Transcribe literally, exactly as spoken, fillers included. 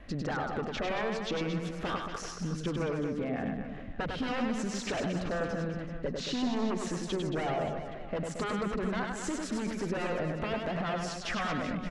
to doubt that Charles James Fox was the road again. But here Missus Stretton told him that she knew his sister well, had stayed with her not six weeks ago and thought the house charming.